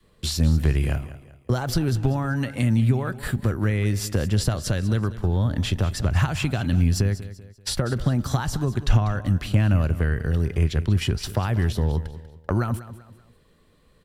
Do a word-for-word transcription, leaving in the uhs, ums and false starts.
Zoom video. Lapsley was born in York, but raised uh, just outside Liverpool, and she talks about how she got into music, started playing classical guitar and piano at a very early age. I believe she was five years old. Around